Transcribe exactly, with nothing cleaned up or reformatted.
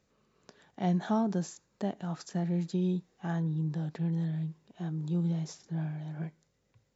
and how the state of strategy are in the general and U S